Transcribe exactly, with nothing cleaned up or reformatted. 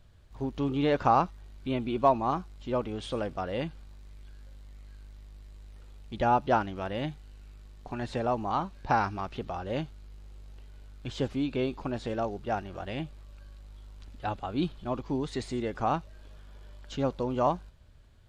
ခုတူညီတဲ့အခါ P N B အပေါက်မှာခြေထောက်တွေကိုဆွတ်လိုက်ပါတယ်မီတာပြနေပါတယ်ခုနှစ်ဆယ်လောက်မှာဖတ်မှာဖြစ်ပါတယ် H F V gain ခုနှစ်ဆယ်လောက်ကိုပြနေပါတယ်ရပါပြီနောက်တစ်ခုစစ်ဆေးတဲ့အခါခြေထောက်သုံးချောင်း